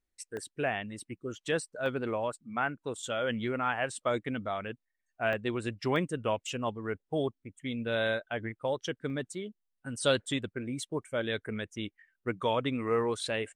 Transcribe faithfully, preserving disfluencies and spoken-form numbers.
this plan is because just over the last month or so, and you and I have spoken about it, uh, there was a joint adoption of a report between the Agriculture Committee and so to the Police Portfolio Committee regarding rural safety.